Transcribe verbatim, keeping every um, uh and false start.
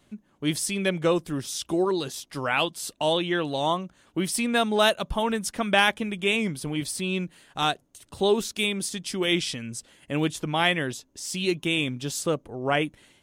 We've seen them go through scoreless droughts all year long. We've seen them let opponents come back into games, and we've seen uh, close game situations in which the Miners see a game just slip right